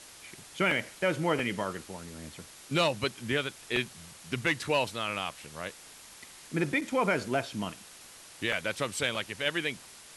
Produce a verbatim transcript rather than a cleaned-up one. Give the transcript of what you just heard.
So anyway, that was more than you bargained for in your answer. No, but the other, it, the Big twelve's not an option, right? I mean, the Big twelve has less money. Yeah, that's what I'm saying. Like, if everything